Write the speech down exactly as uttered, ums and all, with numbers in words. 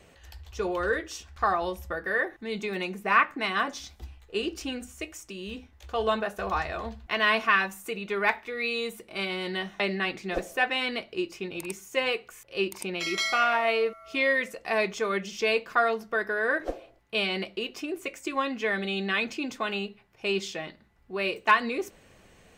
George Carlsberger. I'm gonna do an exact match. eighteen sixty, Columbus, Ohio. And I have city directories in, in nineteen oh seven, eighteen eighty-six, eighteen eighty-five. Here's a George J. Carlsberger in eighteen sixty-one, Germany, nineteen twenty, patient. Wait, that news